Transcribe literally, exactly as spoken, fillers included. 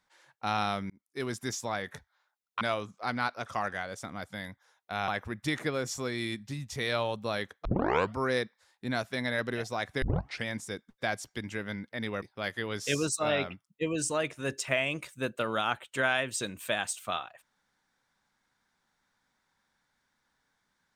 Um, it was this like, no, I'm not a car guy. That's not my thing. Uh, like ridiculously detailed, like elaborate, you know, thing, and everybody was like, "There's no transit that's been driven anywhere." Like it was, it was like um, it was like the tank that The Rock drives in Fast Five.